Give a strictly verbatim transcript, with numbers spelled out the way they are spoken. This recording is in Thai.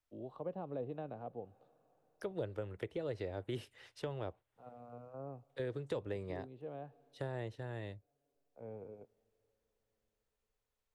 โอ้เขาไปทำอะไรที่นั่นนะครับผมก็เหมือนเหมือนไปเที่ยวเฉยๆครับพี่ช่วงแบบอ่าเออเพิ่งจบอะไรอย่างชิเงี้ยวๆงี้ใช่ไหมใช่ใช่เออเออ